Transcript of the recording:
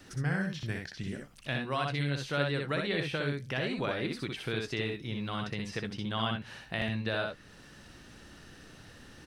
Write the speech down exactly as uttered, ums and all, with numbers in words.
Marriage next year. And right here in Australia, radio show Gay Waves, which first aired in nineteen seventy-nine, and uh,